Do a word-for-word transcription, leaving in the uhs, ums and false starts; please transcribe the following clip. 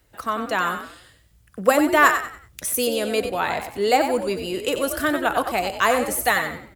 calm down. When that senior midwife leveled with you, it was kind of like, okay, I understand.